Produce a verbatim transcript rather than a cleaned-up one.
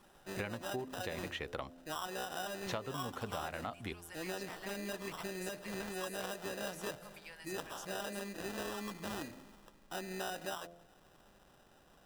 Ranakpur ജൈനക്ഷേത്രം ചതുർമുഖധാരണ view.